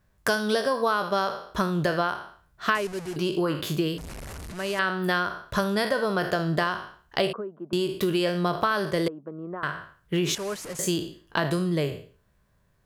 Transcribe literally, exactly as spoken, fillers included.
ꯀꯪꯂꯒ ꯋꯥꯕ ꯐꯪꯗꯕ ꯍꯥꯏꯕꯗꯨꯗꯤ ꯑꯣꯏꯈꯤꯗꯦ꯫ ꯃꯌꯥꯝꯅ ꯐꯪꯅꯗꯕ ꯃꯇꯝꯗ ꯑꯩꯈꯣꯏꯒꯤꯗꯤ ꯇꯨꯔꯦꯜ ꯃꯄꯥꯜꯗ ꯂꯩꯕꯅꯤꯅ ꯔꯤꯁꯣꯔꯁ ꯑꯁꯤ ꯑꯗꯨꯝ ꯂꯩ꯫